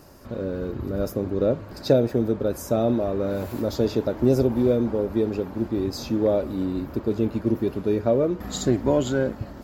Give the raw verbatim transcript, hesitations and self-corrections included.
na Jasną Górę. Chciałem się wybrać sam, ale na szczęście tak nie zrobiłem, bo wiem, że w grupie jest siła i tylko dzięki grupie tu dojechałem. Szczęść Boże,